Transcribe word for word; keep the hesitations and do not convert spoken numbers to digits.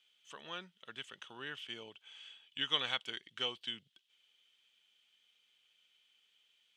different one or different career field, you're going to have to go through